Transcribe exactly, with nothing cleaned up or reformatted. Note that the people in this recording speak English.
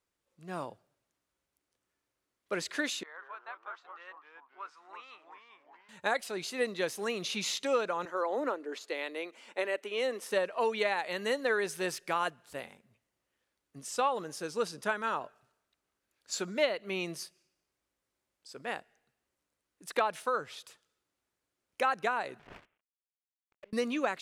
No. But as Chris shared, what that person did was lean. Actually, she didn't just lean. She stood on her own understanding and at the end said, oh yeah, and then there is this God thing. And Solomon says, listen, time out. Submit means submit. It's God first. God guide. And then you actually